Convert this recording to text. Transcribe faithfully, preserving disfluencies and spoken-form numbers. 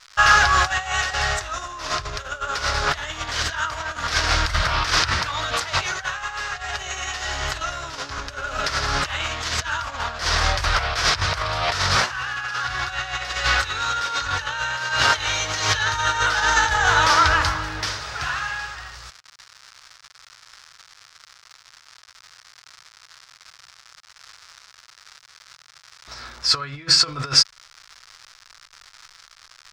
So I use some of this